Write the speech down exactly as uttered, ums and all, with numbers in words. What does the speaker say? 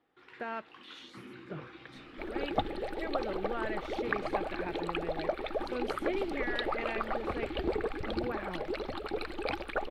Stop. Sucked. Right? There was a lot of shitty stuff that happened in my life. So I'm sitting here and I'm just like, wow.